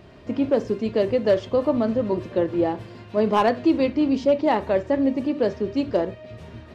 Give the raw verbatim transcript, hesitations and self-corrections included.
की प्रस्तुति करके दर्शकों को मंत्रमुग्ध कर दिया। वहीं भारत की बेटी विषय के आकर्षक नृत्य की प्रस्तुति कर